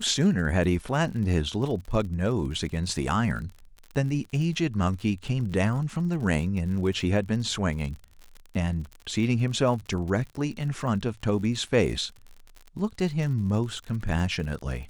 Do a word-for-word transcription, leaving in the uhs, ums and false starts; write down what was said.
sooner had he flattened his little pug nose against the iron than the aged monkey came down from the ring in which he had been swinging, and, seating himself directly in front of Toby's face, looked at him most compassionately.